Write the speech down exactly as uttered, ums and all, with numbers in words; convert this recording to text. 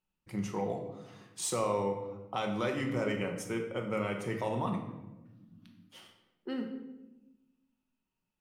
control. So I'd let you bet against it, and then I'd take all the money. Mm.